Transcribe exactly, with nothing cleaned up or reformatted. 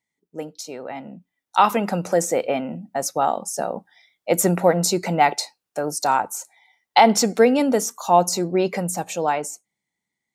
linked to and often complicit in as well. So it's important to connect those dots and to bring in this call to reconceptualize